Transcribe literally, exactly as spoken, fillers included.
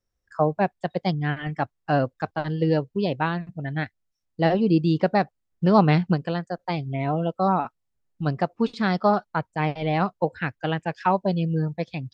เขาแบบจะไปแต่งงานกับเอ่อกัปตันเรือผู้ใหญ่บ้านคนนั้นอะแล้วอยู่ดีๆก็แบบนึกออกไหมเหมือนกำลังจะแต่งแล้วแล้วก็เหมือนกับผู้ชายก็ตัดใจแล้วอกหักกำลังจะเข้าไปในเมืองไปแข่ง